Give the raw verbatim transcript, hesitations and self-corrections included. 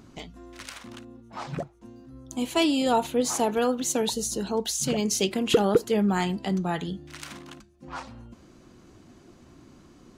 F I U offers several resources to help students take control of their mind and body.